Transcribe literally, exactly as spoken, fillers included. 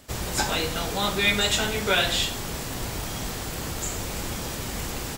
That's why you don't want very much on your brush.